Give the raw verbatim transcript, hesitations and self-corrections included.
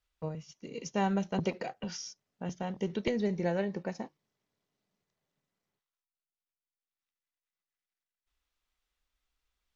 o este, están bastante caros, bastante. ¿Tú tienes ventilador en tu casa?